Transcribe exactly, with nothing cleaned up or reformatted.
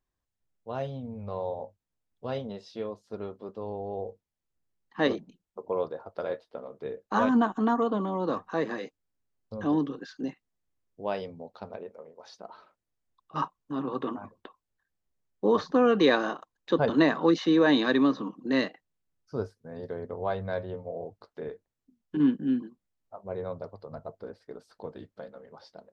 ワインの、ワインに使用するブドウを取るはい。ところで働いてたので、ワイン、ああ、な、なるほど、なるほど。はいはい。なるほなので、どですね。ワインもかなり飲みました。あ、なるほど、なはい。るほど。オーストラリア、ちょっはい。とね、美味しいワインありますもんね。そうですね。いろいろワイナリーも多くて、うんうん。あんまり飲んだことなかったですけど、そこでいっぱい飲みましたね。